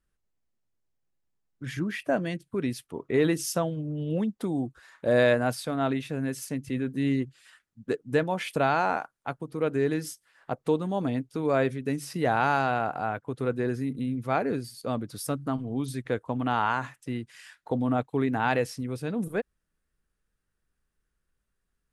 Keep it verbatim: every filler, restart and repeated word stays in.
Justamente por isso, pô. Eles são muito eh, nacionalistas nesse sentido de, de- demonstrar a cultura deles a todo momento, a evidenciar a cultura deles em, em vários âmbitos, tanto na música, como na arte, como na culinária, assim, você não vê